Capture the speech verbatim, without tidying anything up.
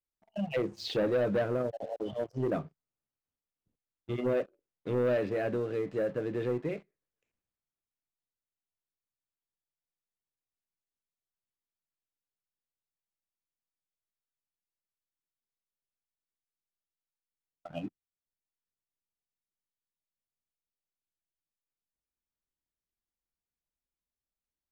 Ouais, je suis allé à Berlin en janvier là. Ouais, ouais, j'ai adoré. T'y- T'avais déjà été? Ouais.